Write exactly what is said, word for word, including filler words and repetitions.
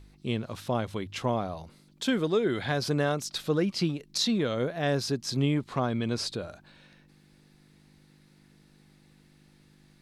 in a five-week trial. Tuvalu has announced Feleti Tio as its new Prime Minister.